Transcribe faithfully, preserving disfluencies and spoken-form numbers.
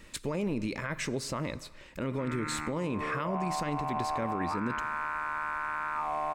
explaining the actual science, and I'm going to explain how these scientific discoveries in the